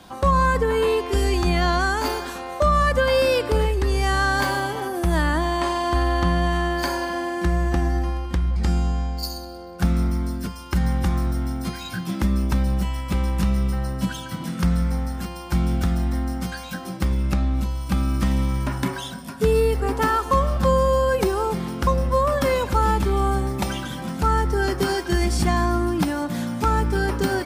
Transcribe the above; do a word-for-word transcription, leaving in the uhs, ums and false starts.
花对一个羊，花对一个羊，一块大红布哟，红布绿花朵，花朵朵朵香哟，花朵朵